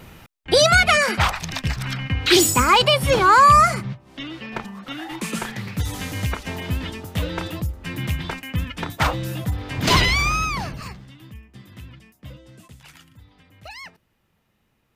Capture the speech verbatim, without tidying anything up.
今だ。痛いですよ。